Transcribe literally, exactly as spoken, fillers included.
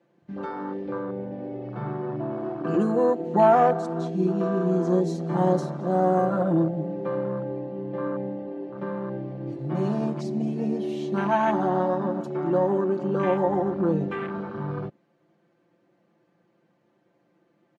Look what Jesus has done. It makes me shout, glory, glory.